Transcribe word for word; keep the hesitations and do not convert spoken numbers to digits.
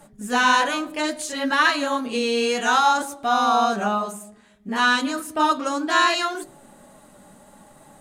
za rękę trzymają i roz po roz na nią spoglądają.